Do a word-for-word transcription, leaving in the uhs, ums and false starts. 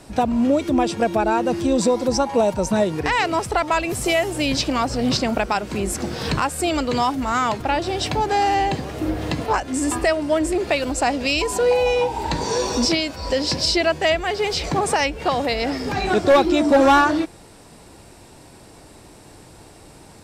Está muito mais preparada que os outros atletas, né, Ingrid? É, nosso trabalho em si exige que nós, a gente tenha um preparo físico acima do normal para a gente poder ter um bom desempenho no serviço e de, de tiroteio, mas a gente consegue correr. Eu estou aqui com a